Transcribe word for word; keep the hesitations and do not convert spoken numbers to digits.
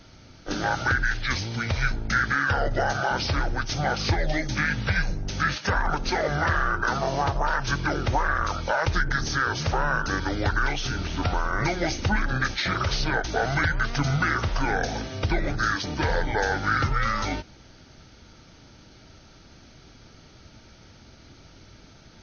I made it just for you. Did it all by myself, it's my solo debut. This time it's all mine. I'ma write rhymes that don't rhyme. I think it sounds fine and no one else seems to mind. No more splitting the checks up, I made it to Mecca. Donde está la vida?